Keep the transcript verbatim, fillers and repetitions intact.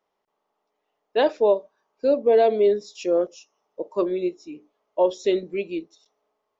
Therefore, Kilbreda means "church" or "community" of Saint Brigid.